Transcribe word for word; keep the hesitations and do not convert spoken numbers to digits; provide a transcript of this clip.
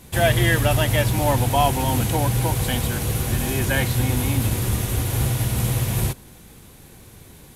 Right here, but I think that's more of a bobble on the torque, torque sensor than it is actually in the engine.